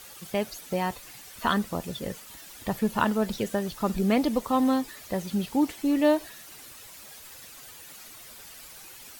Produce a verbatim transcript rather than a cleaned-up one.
Selbstwert verantwortlich ist. Dafür verantwortlich ist, dass ich Komplimente bekomme, dass ich mich gut fühle.